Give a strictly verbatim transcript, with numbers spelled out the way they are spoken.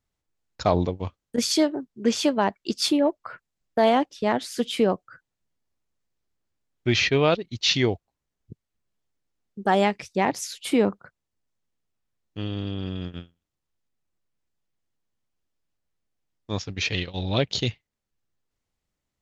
Kaldı bu. Dışı, dışı var, içi yok. Dayak yer, suçu yok. Dışı var, içi yok. Dayak yer, suçu yok. Hmm, nasıl bir şey ola ki?